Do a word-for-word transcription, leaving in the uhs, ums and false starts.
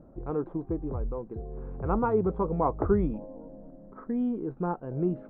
Under two fifty, like, don't get it. And I'm not even talking about Creed. Creed is not a niche